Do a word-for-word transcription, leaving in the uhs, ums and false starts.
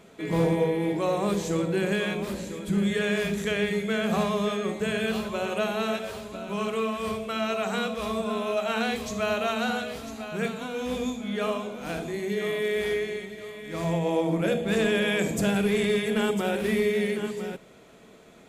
غوغا شده توی خیمه ها دل برد، برو مرحبا اکبرد، بگو یا علی یار بهترین عملی.